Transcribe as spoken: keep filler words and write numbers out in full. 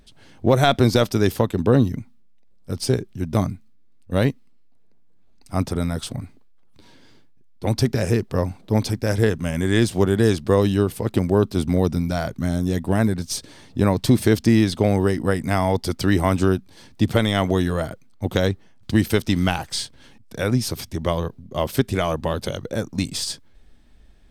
What happens after they fucking burn you? That's it. You're done, right? On to the next one. Don't take that hit, bro. Don't take that hit, man. It is what it is, bro. Your fucking worth is more than that, man. Yeah, granted, it's, you know, two fifty is going right right now to three hundred, depending on where you're at, okay? three fifty max. At least a fifty dollar, uh, fifty dollar bar tab, at least.